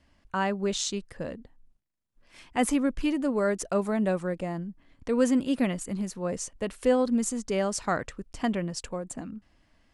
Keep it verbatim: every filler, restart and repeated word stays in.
I wish she could." As he repeated the words over and over again, there was an eagerness in his voice that filled Missus Dale's heart with tenderness towards him.